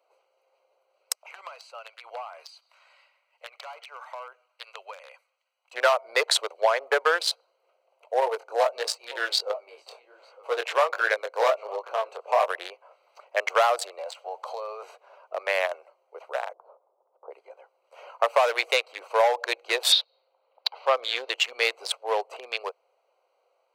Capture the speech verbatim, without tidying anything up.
Hear my son and be wise, and guide your heart in the way. Do not mix with wine-bibbers, or with gluttonous eaters of meat, for the drunkard and the glutton will come to poverty, and drowsiness will clothe a man with rags. Pray together. Our Father, we thank you for all good gifts from you, that you made this world teeming with